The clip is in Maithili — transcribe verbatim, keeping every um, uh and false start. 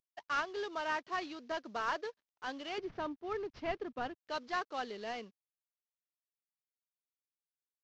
आंग्ल मराठा युद्धक बाद अंग्रेज संपूर्ण क्षेत्र पर कब्जा कऽ लेलनि।